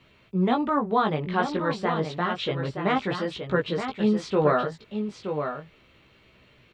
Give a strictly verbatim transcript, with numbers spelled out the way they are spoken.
Number one in customer satisfaction with mattresses purchased in store.